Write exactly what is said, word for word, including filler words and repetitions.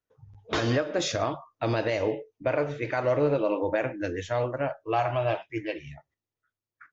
En lloc d'això, Amadeu va ratificar l'ordre del govern de dissoldre l'Arma d'Artilleria.